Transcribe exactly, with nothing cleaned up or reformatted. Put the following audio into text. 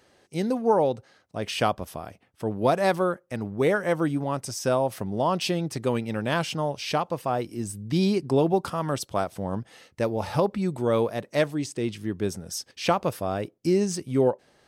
in the world like Shopify. For whatever and wherever you want to sell, from launching to going international, Shopify is the global commerce platform that will help you grow at every stage of your business. Shopify is your